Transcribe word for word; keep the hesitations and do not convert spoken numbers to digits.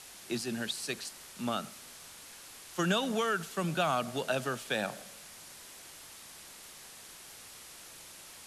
is in her sixth month. For no word from God will ever fail.